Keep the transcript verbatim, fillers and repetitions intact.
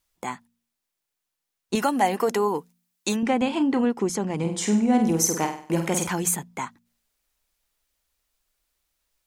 이것 말고도 인간의 행동을 구성하는 중요한 요소가 몇 가지 더 있었다.